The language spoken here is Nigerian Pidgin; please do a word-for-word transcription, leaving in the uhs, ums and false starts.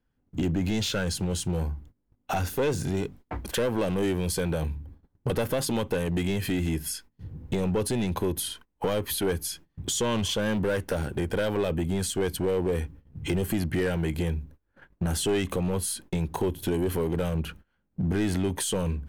e begin shine small small. At first the traveller no even send am, but after small time e begin feel heat. E unbutton im coat, wipe sweat. Sun shine brighter, the traveller begin sweat well well. E no fit bear am again. Na so e comot im coat to dey wait for ground. Breeze look sun,